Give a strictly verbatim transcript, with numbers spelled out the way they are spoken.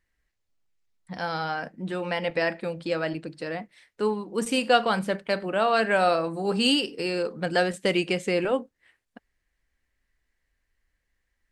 अ, जो मैंने प्यार क्यों किया वाली पिक्चर है। तो उसी का कॉन्सेप्ट है पूरा, और अ, वो ही अ, मतलब इस तरीके से लोग